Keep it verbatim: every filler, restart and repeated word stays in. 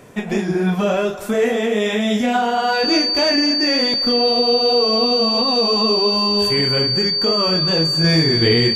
दिल वक्फे यार कर देखो, खिरद को नजरे